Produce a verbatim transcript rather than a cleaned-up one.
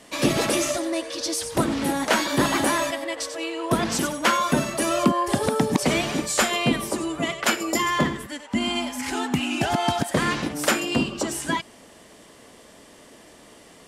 This will make you just wonder. I got next for you, what you wanna do. Take a chance to recognize that this could be yours. I can see just like